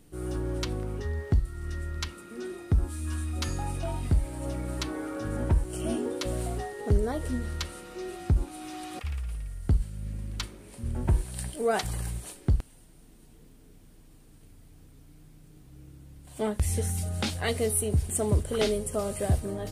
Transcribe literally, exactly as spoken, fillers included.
Okay, I'm liking it. Right. I can, just, I can see someone pulling into our driving life.